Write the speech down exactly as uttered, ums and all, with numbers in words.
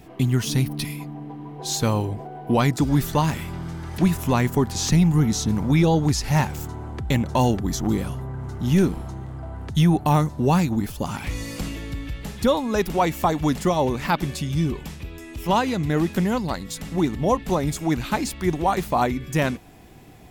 in your safety. So, why do we fly? We fly for the same reason we always have and always will. You. You are why we fly. Don't let Wi-Fi withdrawal happen to you. Fly American Airlines with more planes with high-speed Wi-Fi than